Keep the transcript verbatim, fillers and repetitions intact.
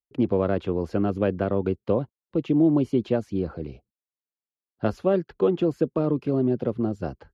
не поворачивался назвать дорогой то, почему мы сейчас ехали. Асфальт кончился пару километров назад,